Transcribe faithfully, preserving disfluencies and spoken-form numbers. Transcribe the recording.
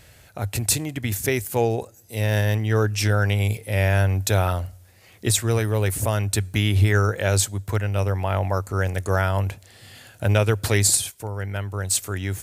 uh, continue to be faithful in your journey, and uh, it's really, really fun to be here as we put another mile marker in the ground, another place for remembrance for you.